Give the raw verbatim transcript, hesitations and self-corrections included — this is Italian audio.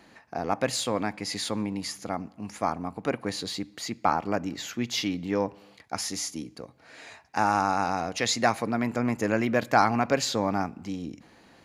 ehm, la persona che si somministra un farmaco. Per questo si si parla di suicidio assistito. Uhm, cioè si dà fondamentalmente la libertà a una persona di